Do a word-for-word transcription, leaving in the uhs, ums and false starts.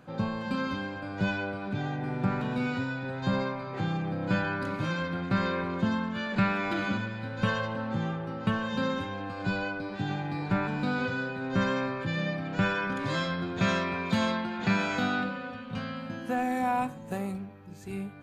There are things you